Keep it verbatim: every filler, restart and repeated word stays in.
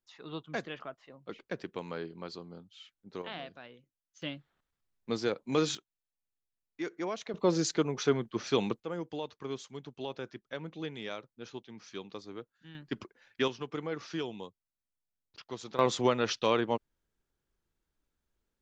Os últimos é, três, quatro filmes. É tipo a meio, mais ou menos. Entrou é, meio. Pai. Sim. Mas é, mas eu, eu acho que é por causa disso que eu não gostei muito do filme. Mas também o plot perdeu-se muito. O plot é tipo, é muito linear neste último filme, estás a ver? Hum. Tipo, eles no primeiro filme concentraram-se bem na história e